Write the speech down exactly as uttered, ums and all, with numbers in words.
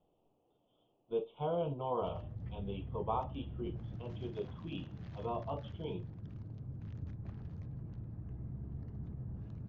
The Terranora and the Kobaki Creeks enter the Tweed about upstream.